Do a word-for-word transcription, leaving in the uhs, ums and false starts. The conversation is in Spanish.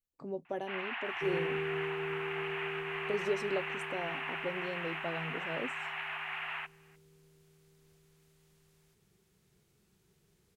como para mí, porque pues yo soy la que está aprendiendo y pagando, ¿sabes?